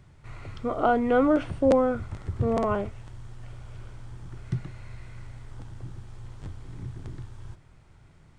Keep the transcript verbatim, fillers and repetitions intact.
Uh, number four, why?